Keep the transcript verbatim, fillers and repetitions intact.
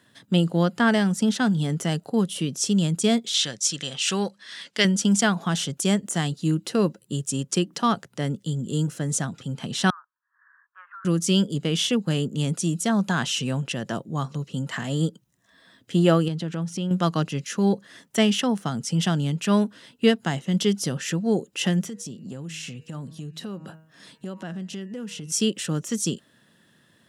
美国大量青少年在过去七年间舍弃脸书，更倾向花时间在 YouTube 以及 TikTok 等影音分享平台上。如今已被视为年纪较大使用者的网络平台。皮尤研究中心报告指出，在受访青少年中，约 百分之九十五 称自己有使用 YouTube， 有 百分之六十七 说自己